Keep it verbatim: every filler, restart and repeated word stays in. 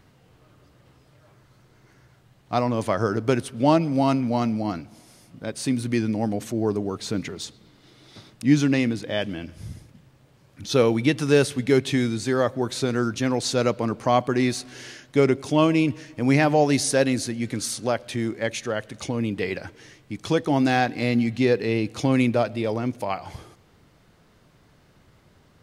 I don't know if I heard it, but it's one one one one. That seems to be the normal for the Workcentrus. Username is admin. So we get to this, we go to the Xerox Work Center, general setup under properties, go to cloning, and we have all these settings that you can select to extract the cloning data. You click on that and you get a cloning dot D L M file.